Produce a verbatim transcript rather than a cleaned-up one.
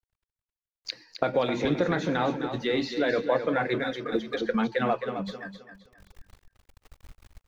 La coalició internacional protegeix l'aeroport on arriben els productes que manquen a la província.